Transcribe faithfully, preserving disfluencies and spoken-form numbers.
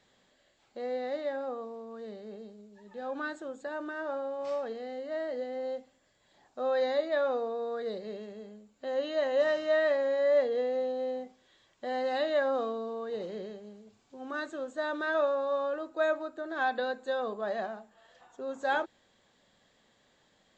yeah, yeah, oh, yeah. The Oma Susama, oh, yeah, yeah, yeah. Oh, yeah, yeah, oh, yeah. Yeah, yeah, yeah, yeah. Yeah, yeah, oh, yeah. Oma Susama, oh, look where Butuna Doto, Baya. Susama.